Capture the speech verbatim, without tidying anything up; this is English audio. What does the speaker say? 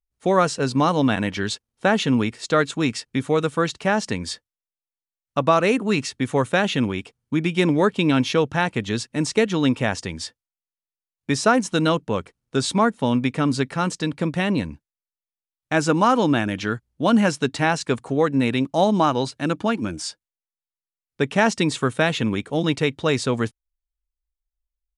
For us as model managers, Fashion Week starts weeks before the first castings. About eight weeks before Fashion Week, we begin working on show packages and scheduling castings. Besides the notebook, the smartphone becomes a constant companion. As a model manager, one has the task of coordinating all models and appointments. The castings for Fashion Week only take place over